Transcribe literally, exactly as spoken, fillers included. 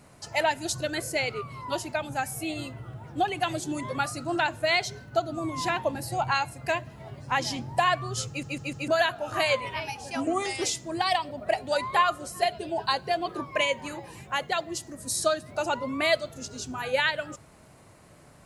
Ela viu estremecer. Nós ficamos assim, não ligamos muito, mas segunda vez todo mundo já começou a ficar agitados e, e, e foram a correr. Muitos pularam do, do oitavo, sétimo até no outro prédio, até alguns professores por causa do medo, outros desmaiaram.